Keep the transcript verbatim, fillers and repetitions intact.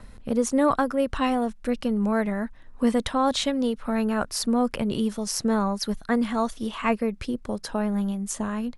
It is no ugly pile of brick and mortar, with a tall chimney pouring out smoke and evil smells, with unhealthy, haggard people toiling inside.